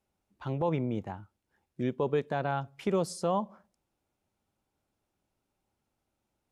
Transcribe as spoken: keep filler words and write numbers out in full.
방법입니다. 율법을 따라 피로써